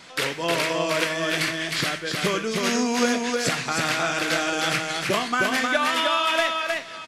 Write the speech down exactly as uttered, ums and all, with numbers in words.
دوباره شب طلوع سحر با من یاره